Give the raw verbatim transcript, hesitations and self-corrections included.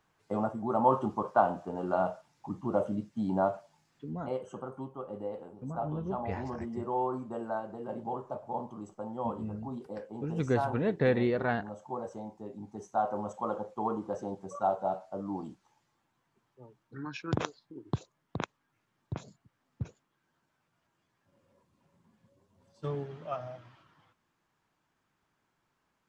è una figura molto importante nella cultura filippina e soprattutto ed è stato diciamo, uno degli eroi della, della rivolta contro gli spagnoli, hmm. per cui è, è interessante che una scuola sia intestata, una scuola cattolica sia intestata a lui. So, uh,